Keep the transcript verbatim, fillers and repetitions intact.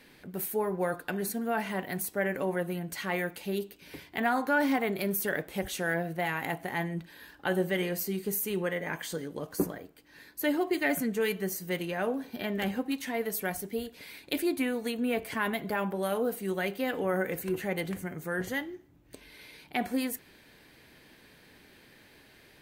before work, I'm just going to go ahead and spread it over the entire cake. And I'll go ahead and insert a picture of that at the end of the video so you can see what it actually looks like. So I hope you guys enjoyed this video, and I hope you try this recipe. If you do, leave me a comment down below if you like it or if you tried a different version. And please